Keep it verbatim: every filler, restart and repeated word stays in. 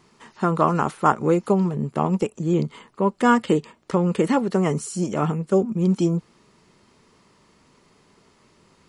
香港立法會公民黨籍議員郭家麒同其他活動人士遊行到緬甸。